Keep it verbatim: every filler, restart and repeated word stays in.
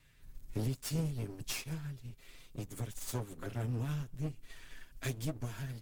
Летели, мчали, и дворцов громады огибали.